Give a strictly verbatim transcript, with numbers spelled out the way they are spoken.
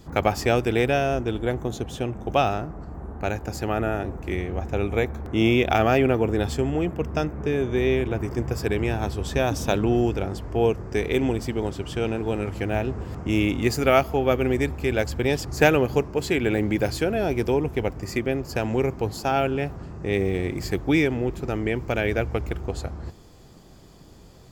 Capacidad hotelera del Gran Concepción copada para esta semana que va a estar el R E C. Y además hay una coordinación muy importante de las distintas seremías asociadas, salud, transporte, el municipio de Concepción, el gobierno regional, y, y ese trabajo va a permitir que la experiencia sea lo mejor posible. La invitación es a que todos los que participen sean muy responsables eh, y se cuiden mucho también para evitar cualquier cosa.